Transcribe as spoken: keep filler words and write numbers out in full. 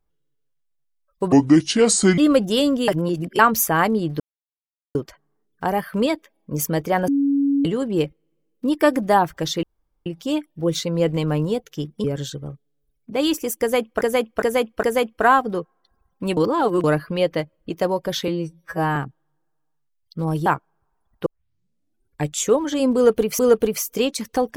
Богача Салима деньги к нам сами идут. А Рахмет, несмотря на любие, никогда в кошельке больше медной монетки не держал. Да если сказать, показать, показать, показать правду, не была у Рахмета и того кошелька. Ну а я? То о чем же им было при, было при встречах толковать?